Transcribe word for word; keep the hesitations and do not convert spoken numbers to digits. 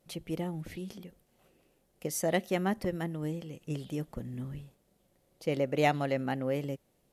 cepirà un figlio che sarà chiamato Emanuele, il Dio con noi. Celebriamo l'Emanuele